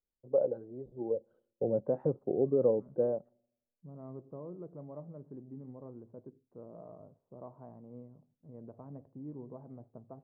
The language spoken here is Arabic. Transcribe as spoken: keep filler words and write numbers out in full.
بقى لذيذ و... ومتاحف وأوبرا وبتاع. ما انا كنت هقول لك لما رحنا الفلبين المره اللي فاتت، آه، الصراحه يعني ايه، هي دفعنا كتير والواحد ما استمتعش